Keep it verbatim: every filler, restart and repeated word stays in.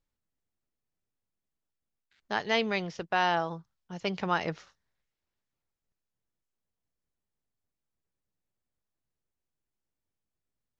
That name rings a bell. I think I might have.